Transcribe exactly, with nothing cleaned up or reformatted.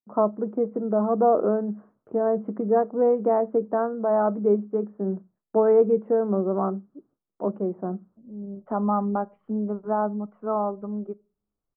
katlı kesim daha da ön plana çıkacak ve gerçekten bayağı bir değişeceksin. Boyaya geçiyorum o zaman. Okey sen. Hmm, tamam bak şimdi biraz motive oldum gibi.